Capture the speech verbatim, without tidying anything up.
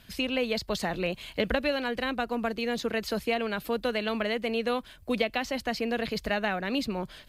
seducirle y esposarle. El propio Donald Trump ha compartido en su red social una foto del hombre detenido cuya casa está siendo registrada ahora mismo.